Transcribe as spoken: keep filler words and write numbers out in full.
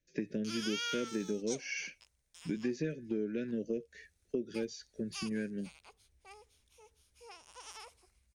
étendue de sable et de roches, le désert de l'Anauroch progresse continuellement.